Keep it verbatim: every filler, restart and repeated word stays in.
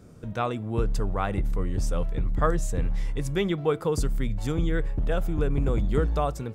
Dollywood to ride it for yourself in person. It's been your boy Coaster Freak Junior Definitely let me know your thoughts in the